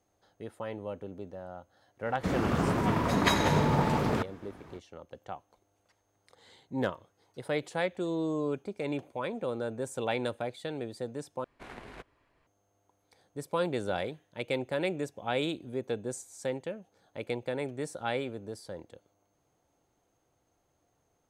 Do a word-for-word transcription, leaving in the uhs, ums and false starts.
we find what will be the reduction of the amplification of the torque. Now, if I try to take any point on the, this line of action, maybe say this point, this point is I, I can connect this I with uh, this center, I can connect this I with this center.